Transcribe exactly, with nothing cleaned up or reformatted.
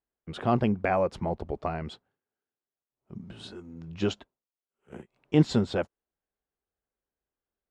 counting ballots multiple times, just instance after